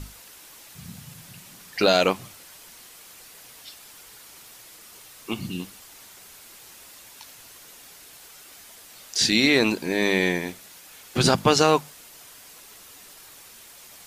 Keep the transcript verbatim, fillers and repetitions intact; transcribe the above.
Claro. Ujú. Sí, en- eh, pues ha pasado.